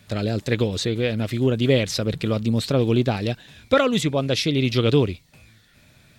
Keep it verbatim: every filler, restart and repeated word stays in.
tra le altre cose, è una figura diversa perché lo ha dimostrato con l'Italia, però lui si può andare a scegliere i giocatori.